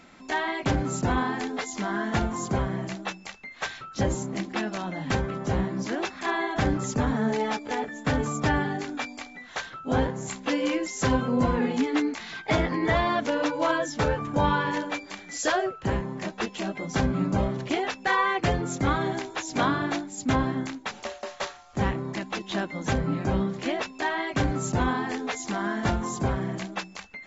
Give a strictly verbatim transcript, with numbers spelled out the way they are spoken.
Bag and smile, smile, smile. Just think of all the happy times we'll have and smile, yeah, that's the style. What's the use of worrying? It never was worthwhile. So pack up your troubles in your old kit bag and smile, smile, smile. Pack up your troubles in your old kit bag and smile, smile, smile.